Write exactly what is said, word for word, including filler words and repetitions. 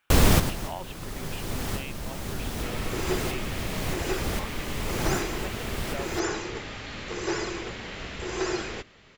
He also produced made numbers